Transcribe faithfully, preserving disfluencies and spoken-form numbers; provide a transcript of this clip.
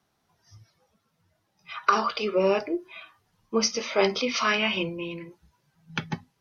Auch die Worden musste Friendly Fire hinnehmen.